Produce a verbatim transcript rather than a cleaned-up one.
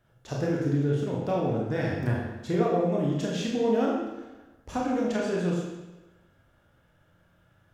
자택을 들이댈 수는 없다고 보는데 네. 제가 본 건 이천십오 년 파주경찰서에서